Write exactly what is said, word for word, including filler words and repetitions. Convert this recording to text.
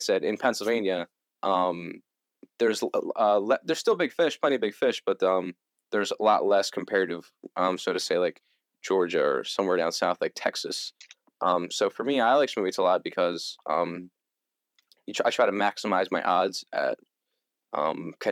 said, in Pennsylvania, um, there's uh, le- there's still big fish, plenty of big fish, but um, there's a lot less comparative, um, so to say, like Georgia or somewhere down south, like Texas. Um, so for me, I like swim weights a lot because um, you try, I try to maximize my odds at um,